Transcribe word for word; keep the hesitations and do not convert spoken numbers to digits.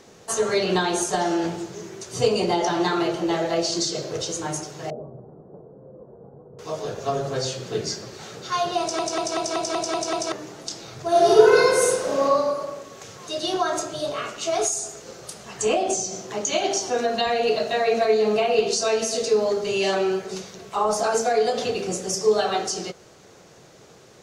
It's a really nice um, thing in their dynamic and their relationship, which is nice to play. Lovely. Another question, please. Hi, when you were in school, did you want to be an actress? I did. I did from a very, a very, very young age. So I used to do all the. Um, I was, I was very lucky because the school I went to did